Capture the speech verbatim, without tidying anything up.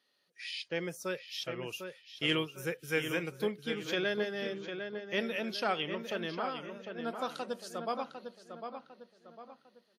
שתים עשרה שלוש, כאילו זה נתון כאילו של אין שערים, לא משנה מה, נצח אחד אפס, סבבה, סבבה, סבבה.